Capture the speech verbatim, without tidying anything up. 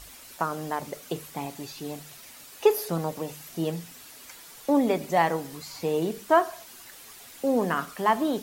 standard estetici. Che sono questi? Un leggero V-shape, una clavicola